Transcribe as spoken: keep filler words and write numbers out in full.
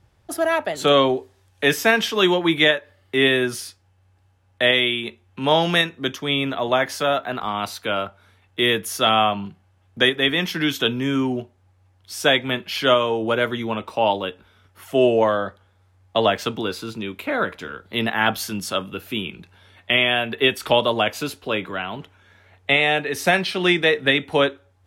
That's what happened. So, essentially what we get is a moment between Alexa and Asuka. It's, um, they, they've introduced a new segment, show, whatever you want to call it, for Alexa Bliss's new character, in absence of The Fiend. And it's called Alexa's Playground. And essentially, they, they put